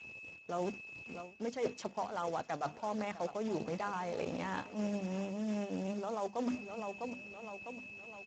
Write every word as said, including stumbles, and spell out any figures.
เราเราไม่ใช่เฉพาะเราอะแต่แบบพ่อแม่เขาก็อยู่ไม่ได้อะไรเงี้ยอืมแล้วเราก็แล้วเราก็แล้วเราก็แล้วเรา